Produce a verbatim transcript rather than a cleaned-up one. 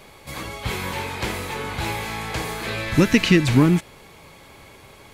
Let the kids run